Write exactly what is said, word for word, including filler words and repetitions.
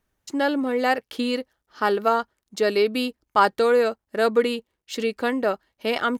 traditional म्हणल्यार खीर, हालवा, जलेबी, पातोळ्यो, रबडी, श्रीखंड हें आमचें